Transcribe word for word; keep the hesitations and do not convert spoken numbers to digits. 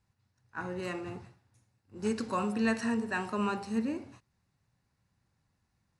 आहरी आम जेहेतु कम पिला था मध्य